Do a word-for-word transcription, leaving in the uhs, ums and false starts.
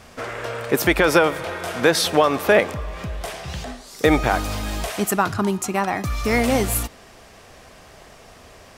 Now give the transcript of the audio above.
It's because of this one thing. Impact. It's about coming together. Here it is.